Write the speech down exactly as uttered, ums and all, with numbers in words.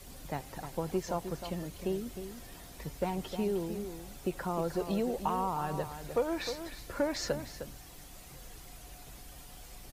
that for this opportunity to thank you, because you are the first person